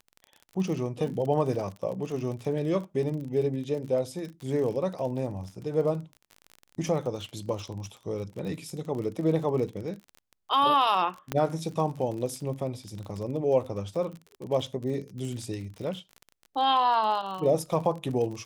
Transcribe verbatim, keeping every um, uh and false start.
Bu çocuğun tem babama dedi hatta, "Bu çocuğun temeli yok, benim verebileceğim dersi düzey olarak anlayamaz." dedi ve ben üç arkadaş biz başvurmuştuk öğretmene. İkisini kabul etti, beni kabul etmedi. O Aa. neredeyse tam puanla Sinop Fen Lisesi'ni kazandım. O arkadaşlar başka bir düz liseye gittiler. Aa. Biraz kapak gibi olmuş